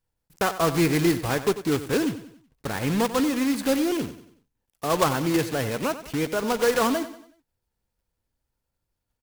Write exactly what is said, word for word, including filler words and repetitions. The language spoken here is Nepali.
त अघि रिलिज भएको त्यो फिल्म प्राइममा पनि रिलिज गरियो नि। अब हामी यसलाई हेर्न थिएटरमा गइरहने।